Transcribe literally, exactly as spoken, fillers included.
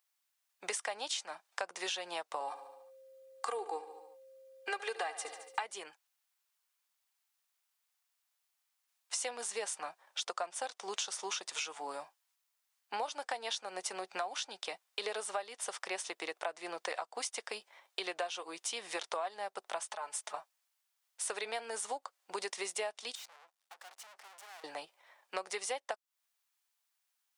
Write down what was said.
Бесконечно, как движение по кругу. Наблюдатель один. Всем известно, что концерт лучше слушать вживую. Можно, конечно, натянуть наушники или развалиться в кресле перед продвинутой акустикой, или даже уйти в виртуальное подпространство. Современный звук будет везде отличным, а картинка идеальной, но где взять такой